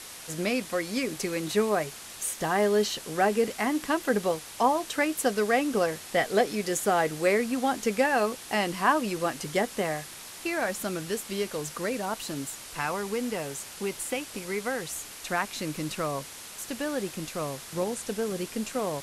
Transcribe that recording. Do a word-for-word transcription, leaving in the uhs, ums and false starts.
is made for you to enjoy. Stylish, rugged, and comfortable, all traits of the Wrangler that let you decide where you want to go and how you want to get there. Here are some of this vehicle's great options: power windows with safety reverse, traction control, stability control, roll stability control,